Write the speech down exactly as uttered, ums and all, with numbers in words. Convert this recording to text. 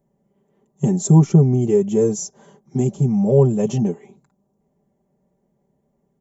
and social media just make him more legendary.